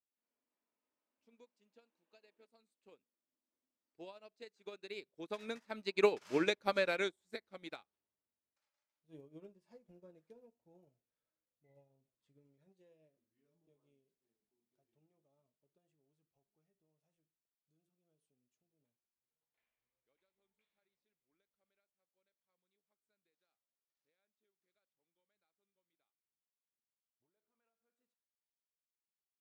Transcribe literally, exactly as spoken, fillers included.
충북 진천 국가대표 선수촌 보안업체 직원들이 고성능 탐지기로 몰래카메라를 수색합니다. 그래서 이런 데 사이 공간에 껴놓고 뭐 지금 현재 여기 동료가 어떤 식으로 옷을 벗고 해도 사실 눈 속임할 수 있는 충분한. 여자 선수 탈의실 몰래카메라 사건의 파문이 확산되자 대한체육회가 점검에 나선 겁니다. 몰래카메라 설치